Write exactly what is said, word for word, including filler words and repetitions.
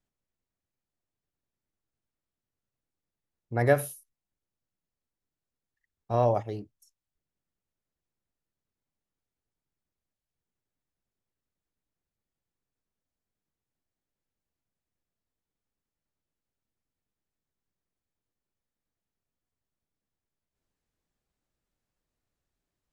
نجف. اه وحيد.